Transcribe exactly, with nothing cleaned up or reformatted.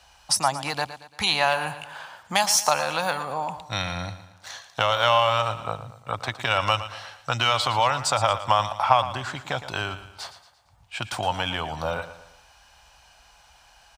sån här G D P R-mästare, eller hur? Och... Mm. Ja, ja, jag tycker det. Men, men du, alltså var det inte så här att man hade skickat ut tjugotvå miljoner